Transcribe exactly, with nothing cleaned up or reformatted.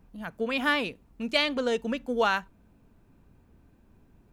นี่หากกูไม่ให้มึงแจ้งไปเลยกูไม่กลัว